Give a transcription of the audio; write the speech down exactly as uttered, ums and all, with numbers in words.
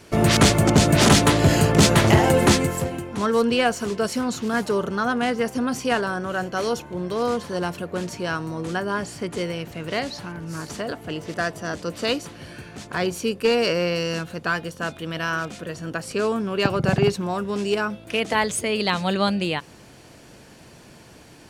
Molt bon dia, salutacions. Una jornada més. Ja estem així a la noranta-dos punt dos de la freqüència modulada setze de febrer. Sant Marcel, felicitats a tots ells. Així que eh, hem fet aquesta primera presentació. Núria Gotarris, molt bon dia. Què tal, Sheila? Molt bon dia.